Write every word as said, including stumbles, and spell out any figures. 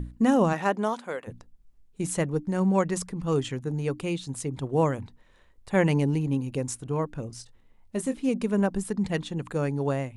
No, I had not heard it, he said with no more discomposure than the occasion seemed to warrant, turning and leaning against the doorpost, as if he had given up his intention of going away.